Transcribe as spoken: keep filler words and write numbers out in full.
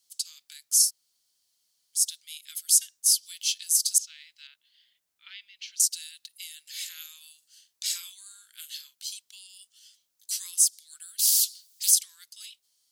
of topics interested me ever since, which is to say that I'm interested in how power and how people cross borders historically.